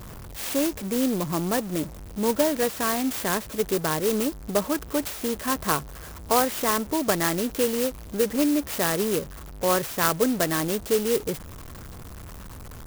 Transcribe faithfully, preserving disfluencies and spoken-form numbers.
शेख दीन मोहम्मद ने मुगल रसायन शास्त्र के बारे में बहुत कुछ सीखा था और शैम्पू बनाने के लिए विभिन्न क्षारीय और साबुन बनाने के लिए इस